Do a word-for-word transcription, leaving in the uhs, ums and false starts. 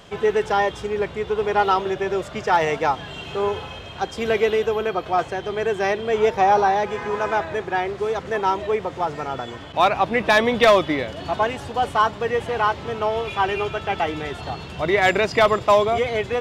पीते थे चाय अच्छी नहीं लगती तो, तो मेरा नाम लेते थे उसकी चाय है क्या, तो अच्छी लगे नहीं तो बोले बकवास चाय। तो मेरे जहन में ये ख्याल आया कि क्यों ना मैं अपने ब्रांड को ही, अपने नाम को ही बकवास बना डालूं। और अपनी टाइमिंग क्या होती है? हमारी सुबह सात बजे से रात में नौ साढ़े नौ तक का टाइम है इसका। और ये एड्रेस क्या पड़ता होगा? ये एड्रेस